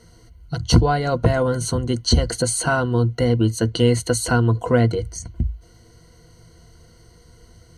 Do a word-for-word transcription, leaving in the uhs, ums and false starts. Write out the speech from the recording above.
A trial balance only checks the sum of debits against the sum of credits.